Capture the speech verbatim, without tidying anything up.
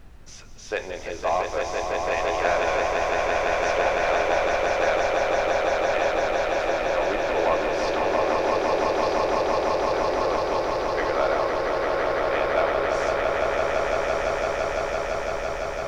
sitting in his office and had